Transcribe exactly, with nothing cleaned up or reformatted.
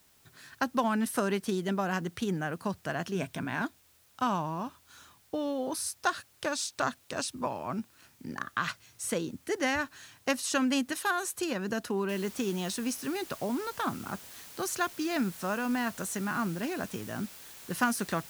Att barnen förr i tiden bara hade pinnar och kottar att leka med? Ja. Åh, stackars, stackars barn. Nej, säg inte det. Eftersom det inte fanns tv, datorer eller tidningar så visste de ju inte om något annat. De slapp jämföra och mäta sig med andra hela tiden. Det fanns såklart